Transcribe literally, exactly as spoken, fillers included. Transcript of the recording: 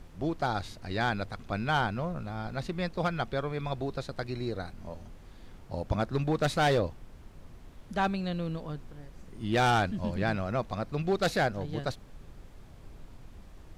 butas, ayan, natakpan na, no? Na, nasimentohan na, pero may mga butas sa tagiliran. O, o pangatlong butas tayo. Daming nanonood, Pres. Yan, o, yan, o, ano, pangatlong butas yan, o, butas.